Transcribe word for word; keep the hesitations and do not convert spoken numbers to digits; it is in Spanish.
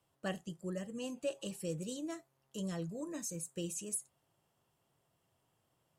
Particularmente efedrina en algunas especies.